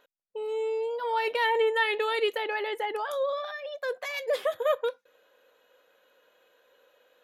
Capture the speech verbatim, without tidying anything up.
อืม โอ๊ย แก ดีใจด้วย ดีใจด้วย ดีใจด้วย โอ๊ย ตื่นเต้น